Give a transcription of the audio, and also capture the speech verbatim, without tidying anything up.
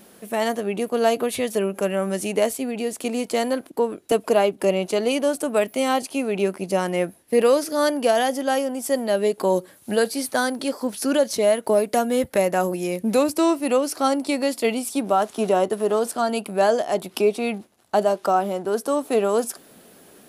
Fan है तो video को लाइक और शेयर ज़रूर करें और मज़ीद ऐसी वीडियोस के लिए चैनल को सब्सक्राइब करें। चलिए दोस्तों बढ़ते हैं आज की वीडियो की जानिब। फिरोज़ खान ग्यारह जुलाई उन्नीस सौ नब्बे को बलोचिस्तान की खूबसूरत शहर क्वेटा में पैदा हुए। दोस्तों फिरोज़ खान की अगर स्टडीज़ की बात की जाए तो फिरोज़ खान एक वेल एजुकेटेड अदाकार हैं। दोस्तों फिरोज़